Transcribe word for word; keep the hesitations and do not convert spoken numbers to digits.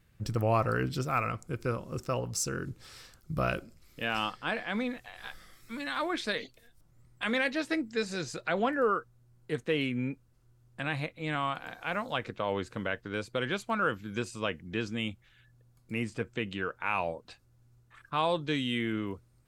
into the water. It just, I don't know. It felt, it felt absurd, but yeah, I, I mean, I mean, I wish they, I mean, I just think this is, I wonder if they, and I, you know, I, I don't like it to always come back to this, but I just wonder if this is like Disney needs to figure out, how do you